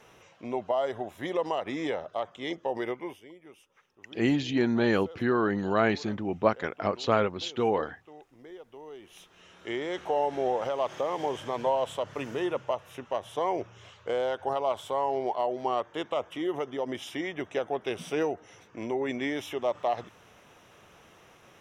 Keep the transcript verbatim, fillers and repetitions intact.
No bairro Vila Maria, aqui em Palmeira dos Índios. Asian male puring rice into a bucket outside of a store. E como relatamos na nossa primeira participação, é, com relação a uma tentativa de homicídio que aconteceu no início da tarde.